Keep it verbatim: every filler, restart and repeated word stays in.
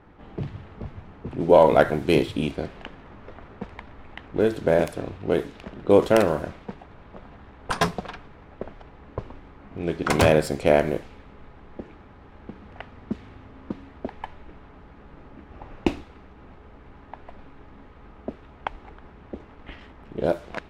You walk like a bitch, Ethan. Where's the bathroom? Wait, go turn around. Look at the Madison cabinet. Yep.